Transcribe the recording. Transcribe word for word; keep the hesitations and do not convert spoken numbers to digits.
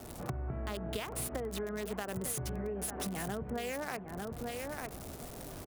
I guess there's rumors about a mysterious piano player, a piano player, a